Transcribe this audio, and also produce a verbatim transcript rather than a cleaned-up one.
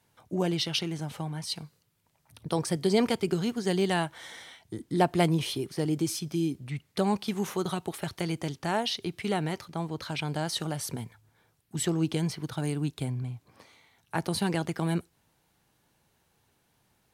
ou aller chercher les informations. Donc cette deuxième catégorie, vous allez la, la planifier. Vous allez décider du temps qu'il vous faudra pour faire telle et telle tâche et puis la mettre dans votre agenda sur la semaine ou sur le week-end si vous travaillez le week-end. Mais attention à garder quand même